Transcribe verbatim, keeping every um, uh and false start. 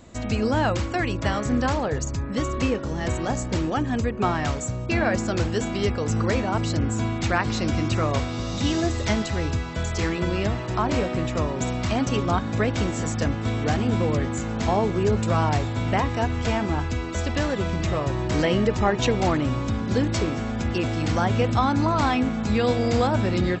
Below thirty thousand dollars. This vehicle has less than one hundred miles. Here are some of this vehicle's great options: traction control, keyless entry, steering wheel audio controls, anti-lock braking system, running boards, all-wheel drive, backup camera, stability control, lane departure warning, Bluetooth. If you like it online, you'll love it in your